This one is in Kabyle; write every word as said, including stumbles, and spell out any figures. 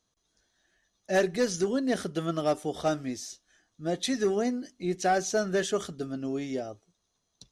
Argaz d win ixeddmen ɣef uxxam-is, mačči d win yettɛassan d acu xeddmen wiyaḍ.